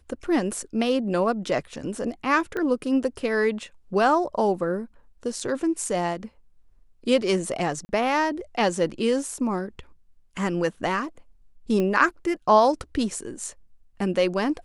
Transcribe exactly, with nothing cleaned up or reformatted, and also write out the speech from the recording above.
The prince made no objections, and after looking the carriage well over, the servant said, "It is as bad as it is smart." And with that he knocked it all to pieces, and they went